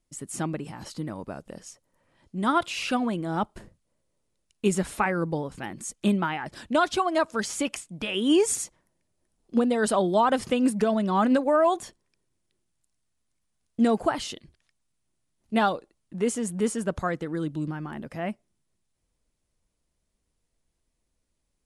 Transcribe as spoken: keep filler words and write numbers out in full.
is that somebody has to know about this. Not showing up is a fireable offense in my eyes. Not showing up for six days when there's a lot of things going on in the world, no question. Now, this is this is the part that really blew my mind, okay?